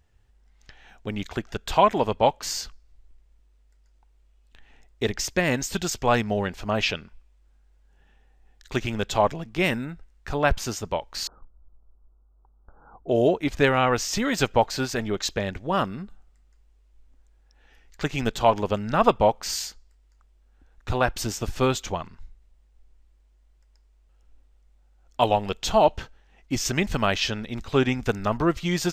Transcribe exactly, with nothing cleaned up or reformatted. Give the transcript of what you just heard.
When you click the title of a box, it expands to display more information. Clicking the title again collapses the box. Or if there are a series of boxes and you expand one, clicking the title of another box collapses the first one. Along the top is some information including the number of users